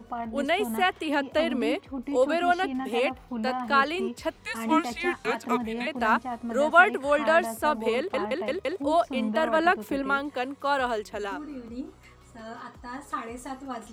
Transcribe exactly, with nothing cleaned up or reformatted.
उन्नीस सय तिहत्तर में ओबेरॉनक भेंट तत्कालीन छत्तीस वर्षीय डच अभिनेता रॉबर्ट वोल्डर्स सँ भेल। ओ इंटरवलक फिल्मांकन कऽ रहल छलाह। आता साडेसात वाजले।